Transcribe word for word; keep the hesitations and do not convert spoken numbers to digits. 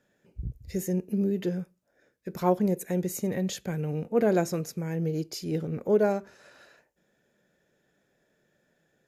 Wir sind müde. Wir brauchen jetzt ein bisschen Entspannung oder lass uns mal meditieren oder